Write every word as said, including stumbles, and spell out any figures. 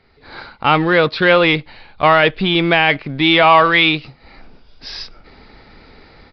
I'm Real Trilly, R I P Mac D R E.